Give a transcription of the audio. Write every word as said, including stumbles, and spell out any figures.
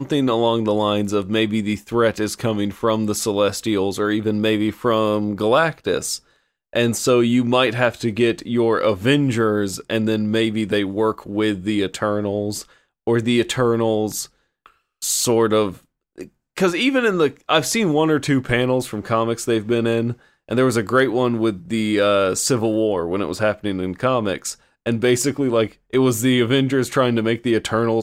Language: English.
something along the lines of maybe the threat is coming from the Celestials or even maybe from Galactus. And so you might have to get your Avengers and then maybe they work with the Eternals, or the Eternals sort of... Because even in the... I've seen one or two panels from comics they've been in, and there was a great one with the uh, Civil War when it was happening in comics. And basically, like, it was the Avengers trying to make the Eternals